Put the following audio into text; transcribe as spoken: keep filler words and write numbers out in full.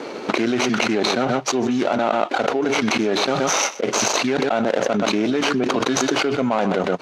evangelischen Kirche sowie einer katholischen Kirche existiert eine evangelisch-methodistische Gemeinde.